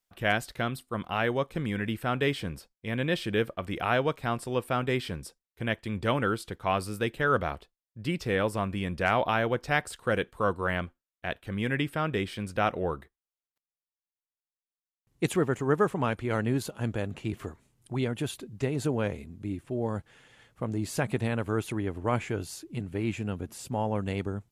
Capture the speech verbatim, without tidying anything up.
podcast comes from Iowa Community Foundations, an initiative of the Iowa Council of Foundations, connecting donors to causes they care about. Details on the Endow Iowa Tax Credit Program at community foundations dot org. It's River to River from I P R News. I'm Ben Kiefer. We are just days away before from the second anniversary of Russia's invasion of its smaller neighbor,